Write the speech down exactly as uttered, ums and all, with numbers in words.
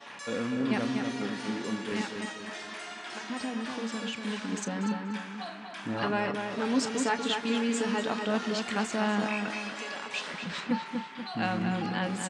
Ähm, ja, ja. Und das, ja. Man hat halt eine größere Spielwiese. Ja. Aber man muss besagte Spielwiese halt auch deutlich krasser ähm, als